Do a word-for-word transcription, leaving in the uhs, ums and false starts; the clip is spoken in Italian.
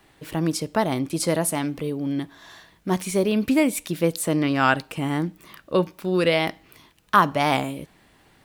Fra amici e parenti c'era sempre un «ma ti sei riempita di schifezza a New York, eh?» Oppure «ah beh,